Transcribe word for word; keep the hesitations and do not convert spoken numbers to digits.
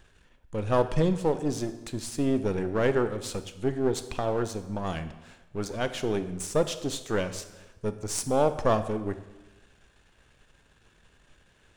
But how painful is it to see that a writer of such vigorous powers of mind was actually in such distress that the small profit which